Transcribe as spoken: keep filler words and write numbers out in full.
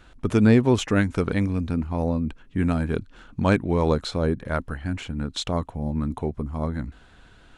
But the naval strength of England and Holland united might well excite apprehension at Stockholm and Copenhagen.